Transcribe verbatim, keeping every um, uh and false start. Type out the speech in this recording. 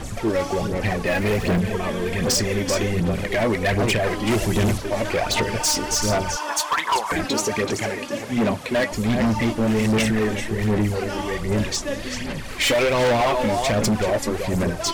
we're like going through a pandemic and we're not really getting to see anybody, and like I would never chat with you if we didn't have a podcast, right? It's it's uh, it's pretty cool, man, just to get to kind of, you know, connect, meet new people in the industry, in the community, whatever it may be, and just shut it all off and chat some golf for a few minutes.